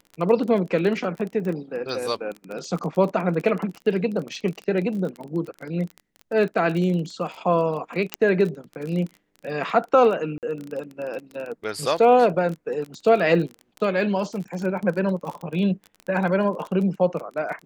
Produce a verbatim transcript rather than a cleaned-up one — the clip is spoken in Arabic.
انا برضك ما بتكلمش عن حته ال ال بالظبط. ال الثقافات، احنا بنتكلم عن حاجات كتيره جدا، مشاكل كتيره جدا موجوده فاهمني. آه، تعليم، صحه، حاجات كتيره جدا فاهمني. آه، حتى ال- ال- ال- ال- بالظبط. المستوى بقى، مستوى العلم، مستوى العلم اصلا تحس ان احنا بقينا متاخرين. لا احنا بقينا متاخرين بفتره، لا احنا